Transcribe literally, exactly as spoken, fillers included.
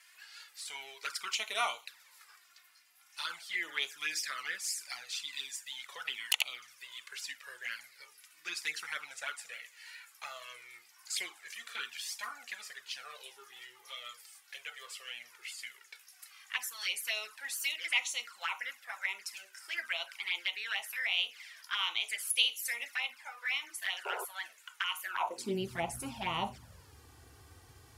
So let's go check it out. I'm here with Liz Thomas. Uh, she is the coordinator of the Pursuit program. Liz, thanks for having us out today. Um, so if you could, just start and give us like a general overview of N W S R A and Pursuit. Absolutely. So Pursuit is actually a cooperative program between Clearbrook and N W S R A. Um, it's a state-certified program, so that was also an awesome opportunity for us to have.